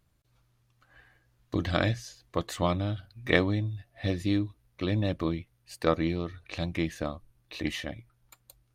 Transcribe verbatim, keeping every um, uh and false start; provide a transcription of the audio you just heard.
Bwdhaeth, Botswana, Gewyn, Heddiw, Glyn Ebwy, Storïwr, Llangeitho, Lleisiau.